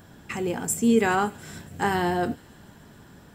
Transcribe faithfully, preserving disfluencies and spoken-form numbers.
مرحلة قصيرة